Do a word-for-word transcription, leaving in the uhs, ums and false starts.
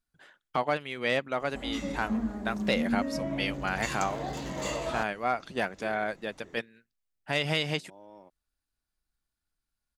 เขาก็จะมีเว็บแล้วก็จะมีทางนักเตะครับส่งเมลมาให้เขาใช่ว่าอยากจะอยากจะเป็นให้ให้ให้ช่วย